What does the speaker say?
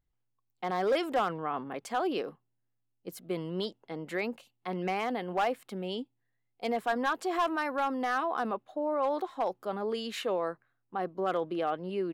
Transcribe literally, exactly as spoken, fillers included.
And I lived on rum, I tell you. It's been meat and drink, and man and wife to me, and if I'm not to have my rum now, I'm a poor old hulk on a lee shore. My blood'll be on you,